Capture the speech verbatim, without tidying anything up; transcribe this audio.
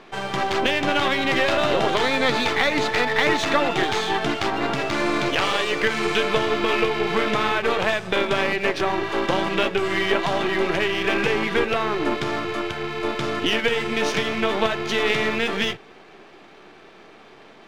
Neem er nog een keer. Jongens, alleen als hij ijs en ijskoud is. Ja, je kunt het wel beloven, maar daar hebben wij niks aan. Want dat doe je al je hele leven lang. Je weet misschien nog wat je in het weekend...